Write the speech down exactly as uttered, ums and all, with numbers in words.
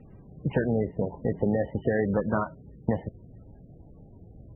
certainly it's a, it's a necessary but not necessary